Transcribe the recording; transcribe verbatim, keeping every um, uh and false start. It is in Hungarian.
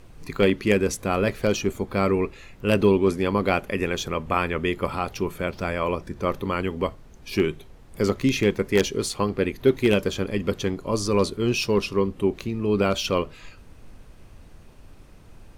politikai piedesztál legfelső fokáról ledolgoznia magát egyenesen a Bánya-Béka hátsó fertája alatti tartományokba. Sőt, ez a kísérteties összhang pedig tökéletesen egybecseng azzal az önsorsrontó kínlódással,